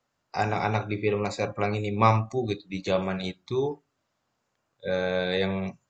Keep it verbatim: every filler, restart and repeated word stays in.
anak-anak di film Laskar Pelangi ini mampu gitu di zaman itu, eh, yang